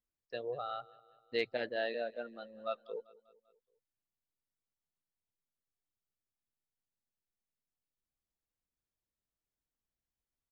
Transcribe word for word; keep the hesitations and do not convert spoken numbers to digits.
से वहाँ देखा जाएगा अगर मन हुआ तो।